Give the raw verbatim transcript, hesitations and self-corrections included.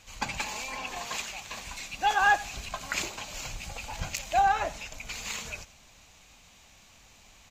下来！下来！